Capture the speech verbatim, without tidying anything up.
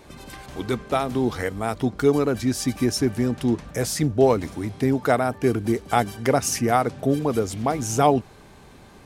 O deputado Renato Câmara disse que esse evento é simbólico e tem o caráter de agraciar com uma das mais altas